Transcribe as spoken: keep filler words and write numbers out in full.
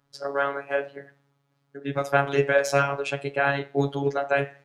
around the head here. N'oublie pas de faire l'épaisseur de chaque écaille autour de la tête.